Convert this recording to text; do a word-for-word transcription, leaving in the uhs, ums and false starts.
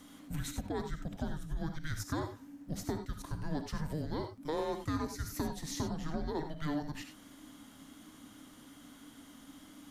Występowanie pod koniec była niebieska, ostatnia ccha była czerwona, a teraz jest cały czas szaro-zielona albo biała na przykład.